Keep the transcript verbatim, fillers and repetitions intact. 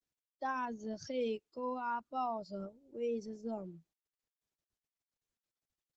Does he go about wisdom?